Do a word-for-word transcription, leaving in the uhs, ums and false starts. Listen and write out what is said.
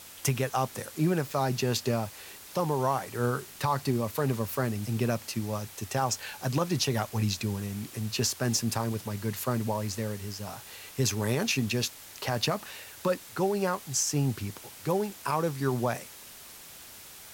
to get up there, even if I just uh, thumb a ride or talk to a friend of a friend and, and get up to uh, to Taos. I'd love to check out what he's doing and, and just spend some time with my good friend while he's there at his uh, his ranch and just catch up. But going out and seeing people, going out of your way